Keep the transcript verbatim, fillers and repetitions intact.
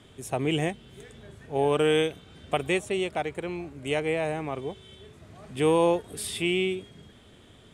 शामिल हैं और प्रदेश से ये कार्यक्रम दिया गया है हमारे को, जो सी